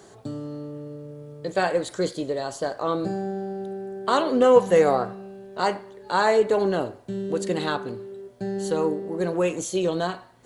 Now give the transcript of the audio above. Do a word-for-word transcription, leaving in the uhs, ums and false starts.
In fact, it was Christy that asked that. Um, I don't know if they are. I, I don't know what's going to happen. So we're going to wait and see on that.